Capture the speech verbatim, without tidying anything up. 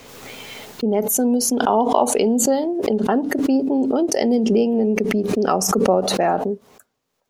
Die Netze müssen auch auf Inseln, in Randgebieten und in entlegenen Gebieten ausgebaut werden.